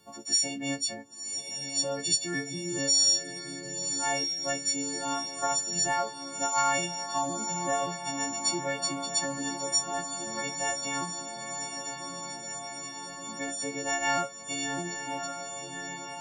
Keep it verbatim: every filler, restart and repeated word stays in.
I'll get the same answer. So just to repeat it, I'd like to uh, cross these out, the I, column, and row, and then the two by two determinant looks like, and write that down. I'm going to figure that out, and